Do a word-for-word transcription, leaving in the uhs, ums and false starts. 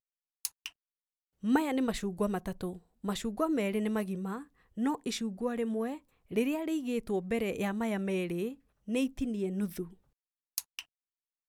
Maya nĩ macungwa matatũ. Macungwa merĩ nĩ magima, no icungwa rĩmwe rĩrĩa rĩigĩtwo mbere ya maya merĩ nĩ itinie nuthu.